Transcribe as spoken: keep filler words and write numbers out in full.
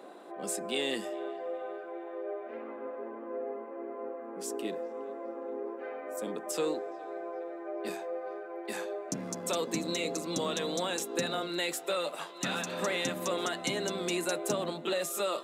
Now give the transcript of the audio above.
Once again, let's get it. December two, yeah, yeah. Told these niggas more than once that I'm next up. Praying for my enemies, I told them bless up.